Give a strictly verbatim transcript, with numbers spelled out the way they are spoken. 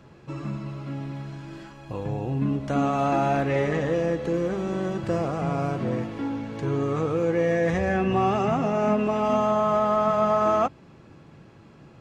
Om tare tu tare tu re ma